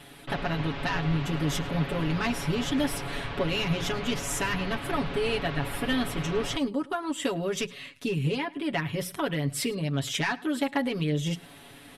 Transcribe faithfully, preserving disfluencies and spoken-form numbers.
para adotar medidas de controle mais rígidas, porém a região de Sarre, na fronteira da França e de Luxemburgo, anunciou hoje que reabrirá restaurantes, cinemas, teatros e academias de